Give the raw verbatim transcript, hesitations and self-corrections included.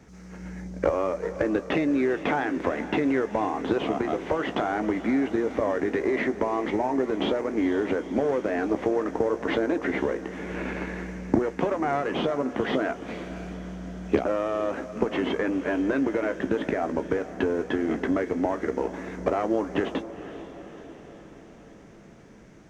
Uh, in the ten-year time frame, ten-year bonds. This will be the first time we've used the authority to issue bonds longer than seven years at more than the four and a quarter percent interest rate. We'll put them out at seven percent. Yeah. Uh, which is, and, and then we're going to have to discount them a bit uh, to, to make them marketable. But I want just